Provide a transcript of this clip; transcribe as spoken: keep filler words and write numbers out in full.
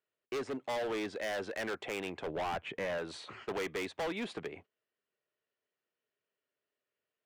isn't always as entertaining to watch as the way baseball used to be.